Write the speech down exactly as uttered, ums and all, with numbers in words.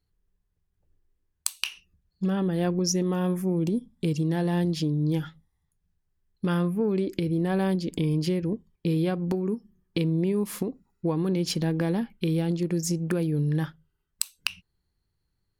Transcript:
Maama yaguze manvuuli erina langi nnya. Manvuuli erina langi enjeru, eya bbulu, emmyufu wamu ne kiragala eyanjuluziddwa yonna.